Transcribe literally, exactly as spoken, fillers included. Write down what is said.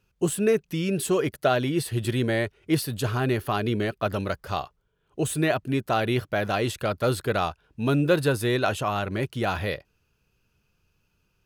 اس نے تین سو اکتالیس ہجری میں اس جہان فانی میں قدم رکھا، اس نے اپنی تاریخ پیدائش کا تذکرہ مندرجہ ذیل اشعار میں کیا ہے۔